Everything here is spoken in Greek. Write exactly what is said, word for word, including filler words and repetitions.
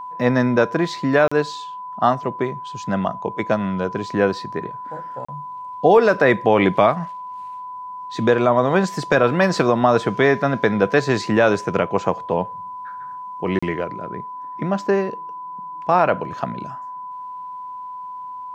ενενήντα τρεις χιλιάδες άνθρωποι στο σινεμά. Κοπήκαν ενενήντα τρεις χιλιάδες εισιτήρια. Oh, oh. Όλα τα υπόλοιπα, συμπεριλαμβανομένες της περασμένης εβδομάδας, η οποία ήταν πενήντα τέσσερις χιλιάδες τετρακόσια οκτώ, πολύ λίγα δηλαδή, είμαστε πάρα πολύ χαμηλά.